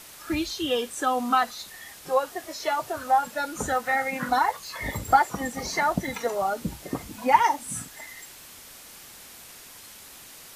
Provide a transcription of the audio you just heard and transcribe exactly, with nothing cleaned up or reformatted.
appreciate so much. Dogs at the shelter love them so very much. Buster's a shelter dog. Yes.